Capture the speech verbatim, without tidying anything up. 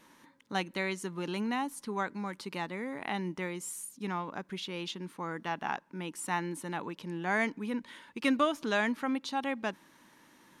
like there is a willingness to work more together, and there is, you know, appreciation for that that makes sense and that we can learn. We can we can both learn from each other, but